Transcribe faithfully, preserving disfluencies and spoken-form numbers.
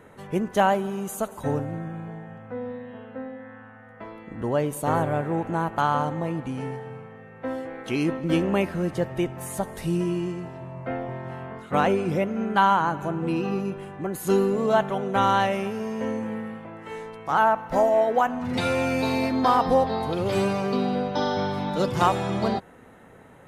เห็นใจสักคนด้วยสารรูปหน้าตาไม่ดีจีบหญิงไม่เคยจะติดสักทีใครเห็นหน้าคนนี้มันเสือตรงไหนแต่พอวันนี้มาพบเธอเธอทำเหมือน